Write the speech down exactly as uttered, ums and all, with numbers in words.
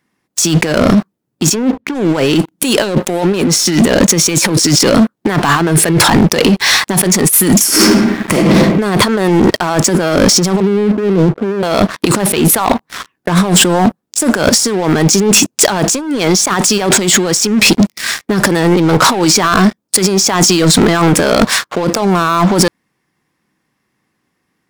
几个已经入围第二波面试的这些求职者，那把他们分团队，那分成四组，对，那他们呃这个行销公司拿出了一块肥皂，然后说这个是我们今呃今年夏季要推出的新品，那可能你们扣一下最近夏季有什么样的活动啊，或者